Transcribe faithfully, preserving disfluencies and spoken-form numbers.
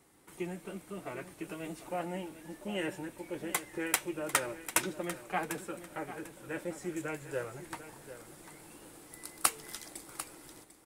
Porque nem tanto raro, é porque também a gente quase nem não conhece, né? Pouca gente quer cuidar dela. Justamente por causa dessa defensividade dela, né?